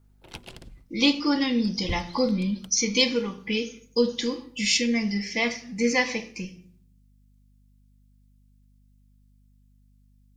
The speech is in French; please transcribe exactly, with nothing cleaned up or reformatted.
L'économie de la commune s'est développée autour du chemin de fer désaffecté.